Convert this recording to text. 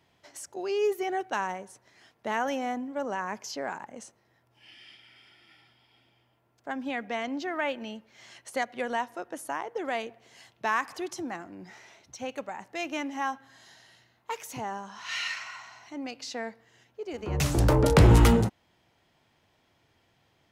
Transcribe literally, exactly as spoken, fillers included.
Squeeze the inner thighs. Belly in, relax your eyes. From here, bend your right knee. Step your left foot beside the right. Back through to mountain. Take a breath. Big inhale. Exhale. And make sure you do the other side.